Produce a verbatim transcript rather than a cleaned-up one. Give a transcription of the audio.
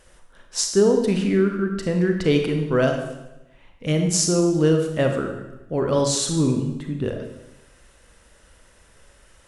still to hear her tender taken breath, and so live ever, or else swoon to death.